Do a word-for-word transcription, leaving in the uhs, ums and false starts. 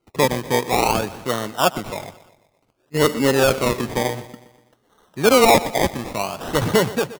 quote-unquote laws from Arkansas. You know, you know that's Arkansas? Little Rock, Arkansas.